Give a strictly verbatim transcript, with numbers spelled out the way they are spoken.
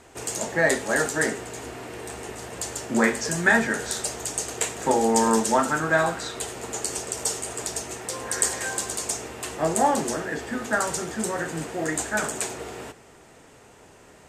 Okay, player three. Weights and measures. For one hundred, Alex? A long one is two thousand two hundred forty pounds.